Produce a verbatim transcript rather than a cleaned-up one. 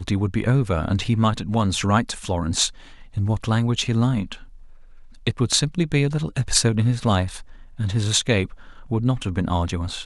would be over, and he might at once write to Florence in what language he liked. It would simply be a little episode in his life, and his escape would not have been arduous.